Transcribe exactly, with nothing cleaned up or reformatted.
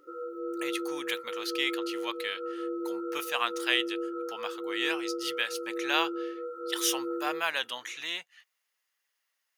Et du coup, Jack McCloskey, quand il voit que, qu'on peut faire un trade pour Maguire, il se dit, bah, ce mec-là, il ressemble pas mal à Dantley.